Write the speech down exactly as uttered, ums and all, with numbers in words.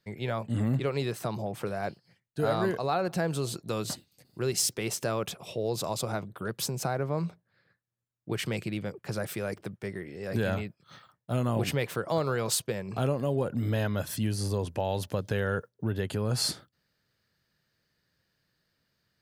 You know, mm-hmm. you don't need a thumb hole for that. Dude, um, every- a lot of the times those those really spaced out holes also have grips inside of them, which make it even, because I feel like the bigger, like yeah. you need, I don't know, which make for unreal spin. I don't know what Mammoth uses those balls, but they're ridiculous.